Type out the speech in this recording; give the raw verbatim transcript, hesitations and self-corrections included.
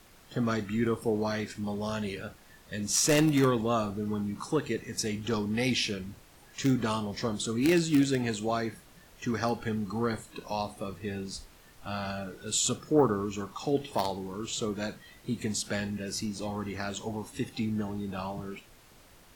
to my beautiful wife, Melania, and send your love. And when you click it, it's a donation to Donald Trump. So he is using his wife to help him grift off of his uh, supporters or cult followers so that he can spend, as he's already has, over fifty million dollars